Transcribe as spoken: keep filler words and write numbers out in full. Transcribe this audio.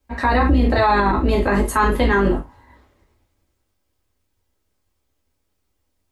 caras mientras, mientras están cenando.